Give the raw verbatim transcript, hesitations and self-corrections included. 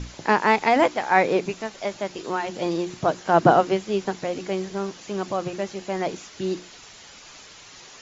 Uh, I, I like the R eight because aesthetic wise and it's sports car, but obviously it's not practical in Singapore because you can like speed